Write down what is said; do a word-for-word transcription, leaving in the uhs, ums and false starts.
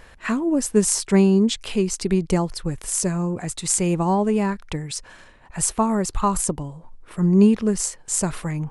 How was this strange case to be dealt with so as to save all the actors, as far as possible, from needless suffering?